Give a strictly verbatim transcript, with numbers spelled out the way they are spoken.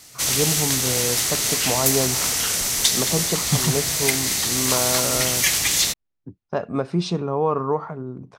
علمهم بتكتيك معين، ما كانش محمسهم، ما ما فيش اللي هو الروح اللي